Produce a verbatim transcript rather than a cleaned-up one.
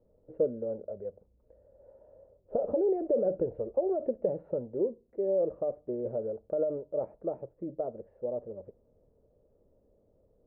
اللون الأبيض. فخلوني أبدأ مع البنسل. أول ما تفتح الصندوق الخاص بهذا القلم راح تلاحظ فيه بعض الإكسسوارات الإضافية.